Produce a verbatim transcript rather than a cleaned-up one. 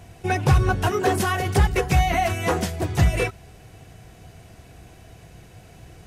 मैं काम धंधे सारे छड्ड के